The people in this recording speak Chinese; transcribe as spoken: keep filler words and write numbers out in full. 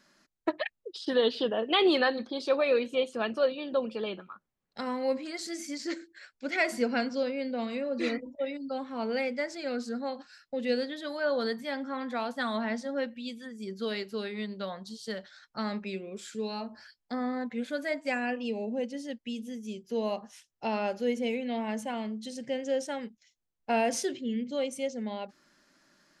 是的，是的。那你呢？你平时会有一些喜欢做的运动之类的吗？嗯，我平时其实不太喜欢做运动，因为我觉得做运动好累。但是有时候我觉得，就是为了我的健康着想，我还是会逼自己做一做运动。就是嗯，比如说嗯，比如说在家里，我会就是逼自己做呃做一些运动啊，像就是跟着上呃视频做一些什么。